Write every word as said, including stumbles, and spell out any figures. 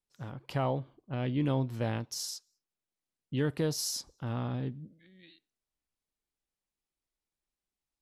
uh, Cal, uh, you know that Yurkus, uh,